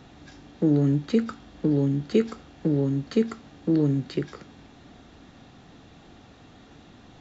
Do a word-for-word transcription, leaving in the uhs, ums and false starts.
лунтик, лунтик, лунтик, лунтик.